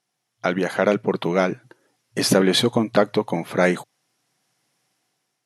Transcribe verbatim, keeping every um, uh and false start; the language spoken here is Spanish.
Al viajar al Portugal, estableció contacto con Fray Juan.